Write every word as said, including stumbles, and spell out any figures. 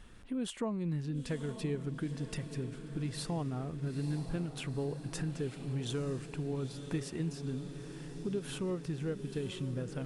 He was strong in his integrity of a good detective, but he saw now that an impenetrable, attentive reserve towards this incident would have served his reputation better.